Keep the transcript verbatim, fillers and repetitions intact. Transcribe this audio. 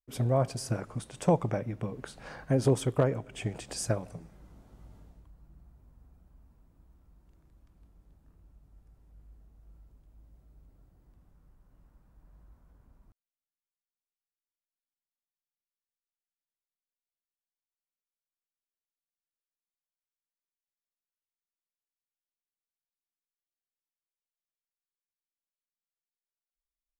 and writers' circles to talk about your books, and it's also a great opportunity to sell them.